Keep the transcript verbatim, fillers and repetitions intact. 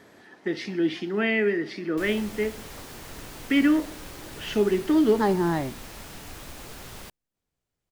del siglo diecinueve, del siglo veinte, pero sobre todo ay, ay.